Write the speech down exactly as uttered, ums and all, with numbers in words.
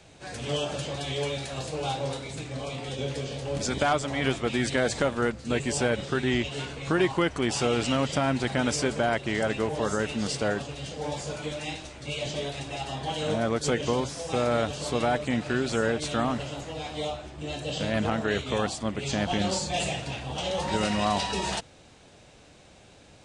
It's a thousand meters, but these guys cover it, like you said, pretty pretty quickly, so there's no time to kind of sit back. You got to go for it right from the start. Yeah, it looks like both uh, Slovakian crews are out strong. And Hungary, of course, Olympic champions, doing well.